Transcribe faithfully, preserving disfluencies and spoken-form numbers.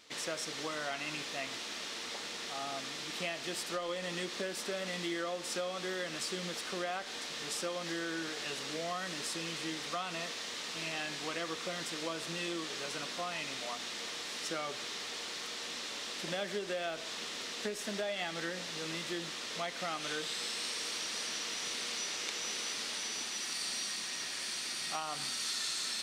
excessive wear on anything. Um, you can't just throw in a new piston into your old cylinder and assume it's correct. The cylinder is worn as soon as you run it, and whatever clearance it was new, it doesn't apply anymore. So to measure the piston diameter, you'll need your micrometer. Um,